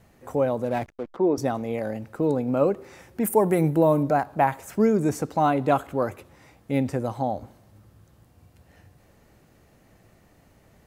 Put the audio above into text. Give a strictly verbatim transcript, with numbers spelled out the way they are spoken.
coil that actually cools down the air in cooling mode before being blown back, back through the supply ductwork into the home.